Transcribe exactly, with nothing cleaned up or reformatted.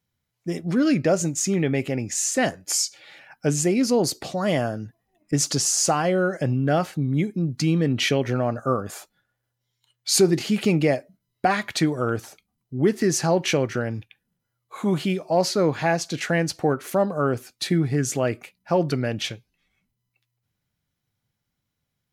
it really doesn't seem to make any sense. Azazel's plan is to sire enough mutant demon children on Earth so that he can get back to Earth with his Hell children, who he also has to transport from Earth to his like Hell dimension.